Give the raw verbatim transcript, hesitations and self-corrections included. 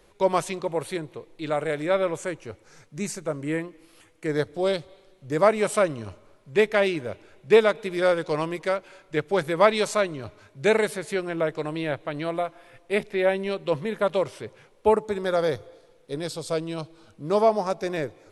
coma cinco por ciento. Y la realidad de los hechos dice también que después de varios años de caída de la actividad económica, después de varios años de recesión en la economía española, este año dos mil catorce, por primera vez en esos años, no vamos a tener